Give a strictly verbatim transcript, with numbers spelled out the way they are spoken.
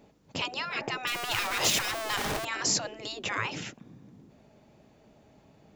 Can you recommend me a restaurant near Soon Lee Drive?